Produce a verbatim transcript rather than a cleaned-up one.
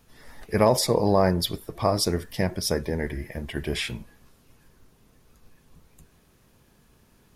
It also aligns with the positive campus identity and tradition.